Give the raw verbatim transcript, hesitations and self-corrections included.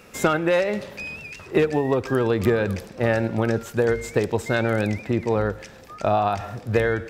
Sunday, it will look really good. And when it's there at Staples Center and people are uh, there